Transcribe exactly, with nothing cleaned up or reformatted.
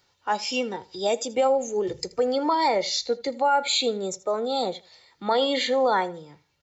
Афина, я тебя уволю. Ты понимаешь, что ты вообще не исполняешь мои желания?